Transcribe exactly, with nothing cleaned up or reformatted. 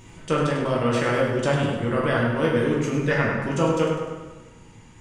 전쟁과 러시아의 무장이 유럽의 안보에 매우 중대한 부정적